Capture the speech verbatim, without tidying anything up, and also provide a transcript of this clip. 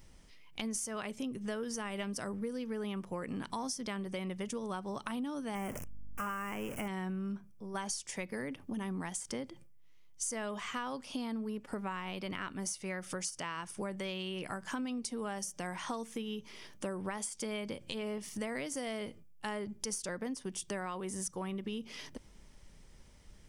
And so I think those items are really, really important. Also down to the individual level, I know that I am less triggered when I'm rested. So how can we provide an atmosphere for staff where they are coming to us, they're healthy, they're rested? If there is a, a disturbance, which there always is going to be,